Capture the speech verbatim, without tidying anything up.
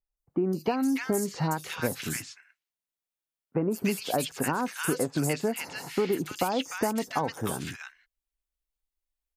Den ganzen Tag fressen. Wenn ich nichts als Gras zu essen hätte, würde ich bald damit aufhören.